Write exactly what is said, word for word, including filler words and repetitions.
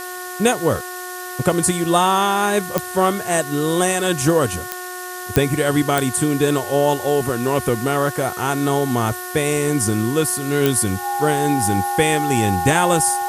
Network. I'm coming to you live from Atlanta, Georgia. Thank you to everybody tuned in all over North America. I know my fans and listeners and friends and family in Dallas.